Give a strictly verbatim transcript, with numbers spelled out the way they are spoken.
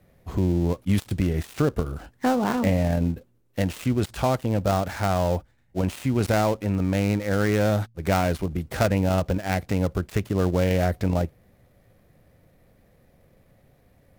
who used to be a stripper. Oh, wow. And and she was talking about how when she was out in the main area, the guys would be cutting up and acting a particular way, acting like